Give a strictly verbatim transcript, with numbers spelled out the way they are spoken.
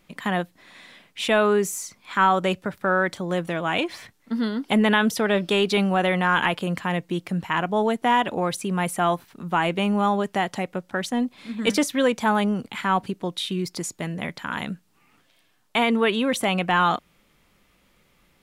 It kind of shows how they prefer to live their life. Mm-hmm. And then I'm sort of gauging whether or not I can kind of be compatible with that or see myself vibing well with that type of person. Mm-hmm. It's just really telling how people choose to spend their time. And what you were saying about